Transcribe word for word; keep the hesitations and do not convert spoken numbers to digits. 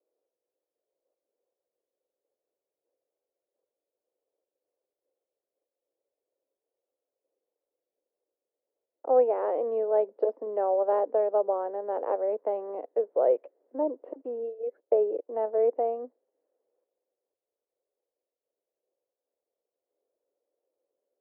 Oh yeah, and you like just know that they're the one and that everything is like meant to be fate and everything.